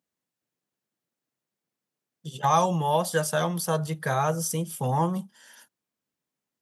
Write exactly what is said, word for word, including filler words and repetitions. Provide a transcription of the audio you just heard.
Já almoço, já saio almoçado de casa, sem fome.